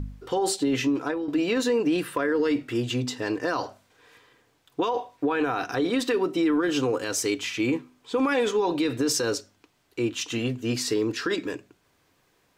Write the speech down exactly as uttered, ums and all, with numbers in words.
pull station, I will be using the Firelight P G ten L. Well, why not? I used it with the original S H G, so might as well give this S H G the same treatment.